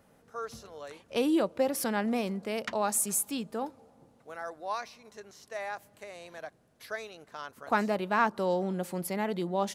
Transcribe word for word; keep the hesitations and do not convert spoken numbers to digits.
E io personalmente ho assistito, quando è arrivato un funzionario di Washington